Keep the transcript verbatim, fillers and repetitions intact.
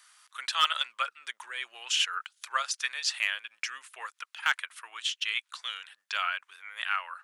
Quintana unbuttoned the gray wool shirt, thrust in his hand, and drew forth the packet for which Jake Clune had died within the hour.